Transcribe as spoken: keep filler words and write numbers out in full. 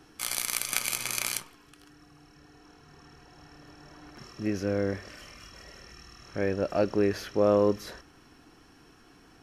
These are probably the ugliest welds